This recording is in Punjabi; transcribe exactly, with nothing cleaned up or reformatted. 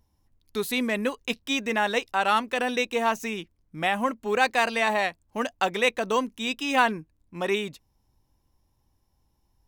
ਤੁਸੀਂ ਮੈਨੂੰ ਇੱਕੀ ਦਿਨਾਂ ਲਈ ਆਰਾਮ ਕਰਨ ਲਈ ਕਿਹਾ ਸੀ, ਮੈਂ ਹੁਣ ਪੂਰਾ ਕਰ ਲਿਆ ਹੈ ਹੁਣ ਅਗਲੇ ਕਦੋਂਮ ਕੀ ਕੀ ਹਨ? ਮਰੀਜ਼